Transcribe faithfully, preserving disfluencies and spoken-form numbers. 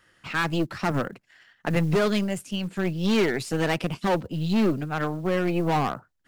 have you covered. I've been building this team for years so that I could help you no matter where you are.